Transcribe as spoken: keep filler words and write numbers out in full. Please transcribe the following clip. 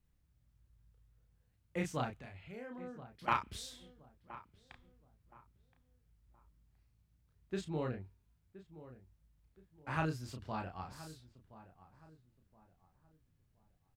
It's like the hammer like drops. Like drops. This morning, this morning, how does this apply to us? How does this apply to us? How does this apply to us? How does this apply to us?